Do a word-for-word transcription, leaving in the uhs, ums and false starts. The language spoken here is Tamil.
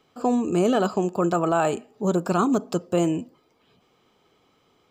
மேலழகும் கொண்டவளாய் ஒரு கிராமத்து பெண்.